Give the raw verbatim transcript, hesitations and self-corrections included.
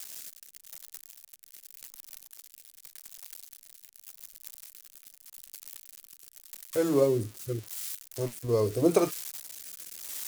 حلو قوي. حلو. حلو قوي. طب انت